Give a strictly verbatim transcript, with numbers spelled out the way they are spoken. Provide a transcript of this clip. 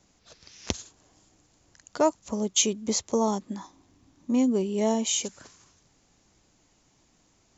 как получить бесплатно мега ящик